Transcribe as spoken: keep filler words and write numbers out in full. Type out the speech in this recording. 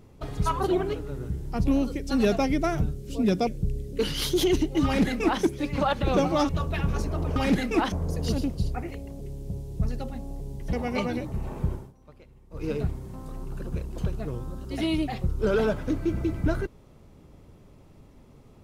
Aduh, senjata kita senjata main plastik. Waduh. Topeng, kasih topeng. Main plastik. Aduh. Kasih topeng. Pakai pakai pakai. Pakai. Oh iya iya. Pakai topeng. Topeng. Sini sini. Lah lah lah.